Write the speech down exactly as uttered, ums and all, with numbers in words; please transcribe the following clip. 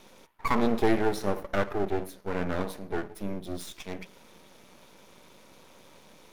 Commentators have echoed it when announcing their team's champion.